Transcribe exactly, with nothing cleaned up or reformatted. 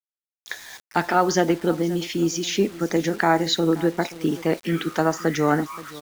A causa dei problemi fisici, poté giocare solo due partite in tutta la stagione.